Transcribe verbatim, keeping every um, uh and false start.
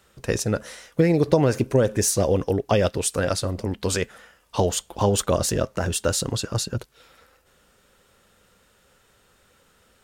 Hei, siinä, kuitenkin niin tuollaisessakin projektissa on ollut ajatusta ja se on ollut tosi hauska, hauska asia tähystää semmoisia asioita.